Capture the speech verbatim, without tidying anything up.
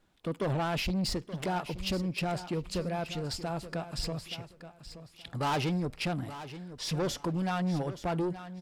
Toto hlášení se týká občanů části obce Vrápše Zastávka a Slavče. Vážení občané, svoz komunálního odpadu